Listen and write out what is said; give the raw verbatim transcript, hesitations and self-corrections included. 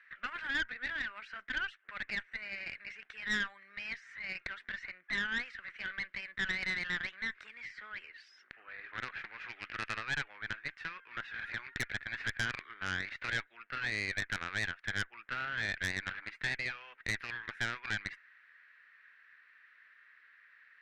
Vamos a hablar primero de vosotros, porque hace ni siquiera un mes eh, que os presentabais oficialmente en Talavera de la Reina. ¿Quiénes sois? Pues bueno, somos Subcultura Talavera, como bien has dicho, una asociación que pretende sacar la historia oculta de, de Talavera. Historia oculta, eh, rellenos de misterio, eh, todo lo relacionado con el misterio.